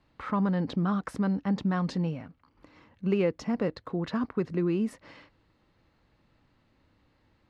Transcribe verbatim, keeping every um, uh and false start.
prominent marksman and mountaineer. Leah Tebbett caught up with Louise